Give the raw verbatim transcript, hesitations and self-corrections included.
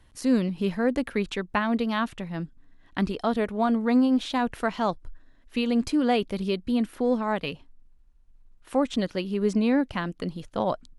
Soon he heard the creature bounding after him, and he uttered one ringing shout for help, feeling too late that he had been foolhardy. Fortunately, he was nearer camp than he thought,